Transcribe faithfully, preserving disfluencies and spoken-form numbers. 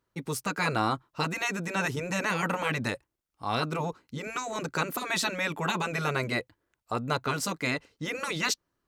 ಈ ಪುಸ್ತಕನ ಹದಿನೈದ್ ದಿನದ ಹಿಂದೆನೇ ಆರ್ಡರ್ ಮಾಡಿದ್ದೆ, ಆದ್ರೂ ಇನ್ನೂ ಒಂದ್ ಕನ್ಫರ್ಮೇಷನ್ ಮೇಲ್ ಕೂಡ ಬಂದಿಲ್ಲ ನಂಗೆ. ಅದ್ನ ಕಳ್ಸೋಕೆ ಇನ್ನೂ ಎಷ್ಟ್